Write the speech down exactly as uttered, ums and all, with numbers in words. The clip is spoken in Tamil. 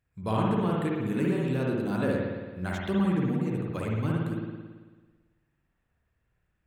பாண்ட் மார்க்கெட் நிலையா இல்லாததுனால நஷ்டமாயிடுமோன்னு எனக்கு பயமா இருக்கு.